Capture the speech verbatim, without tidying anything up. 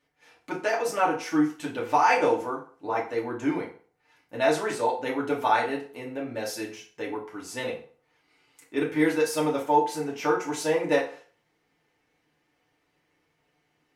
But that was not a truth to divide over like they were doing. And as a result, they were divided in the message they were presenting. It appears that some of the folks in the church were saying that